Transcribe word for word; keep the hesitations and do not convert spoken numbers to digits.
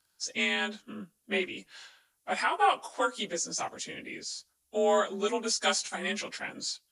and hmm, maybe. But how about quirky business opportunities or little discussed financial trends?